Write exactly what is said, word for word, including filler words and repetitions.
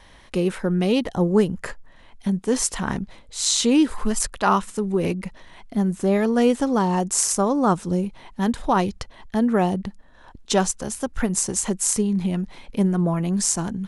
gave her maid a wink, and this time she whisked off the wig, and there lay the lad so lovely and white and red, just as the princess had seen him in the morning sun.